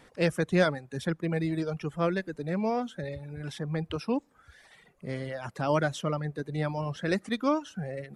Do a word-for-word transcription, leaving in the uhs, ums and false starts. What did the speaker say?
Efectivamente, es el primer híbrido enchufable que tenemos en el segmento S U V. Eh, hasta ahora solamente teníamos eléctricos, eh,